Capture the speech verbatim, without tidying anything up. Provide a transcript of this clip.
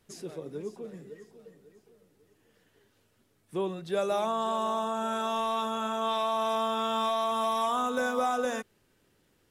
استفاده بکنید. ذوالجلال